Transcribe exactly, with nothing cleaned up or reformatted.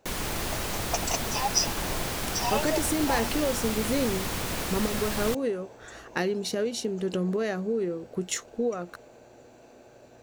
Wakati Simba akiwa usingizini, mama mbweha huyo alimshawishi mtoto mbweha huyo kuchukua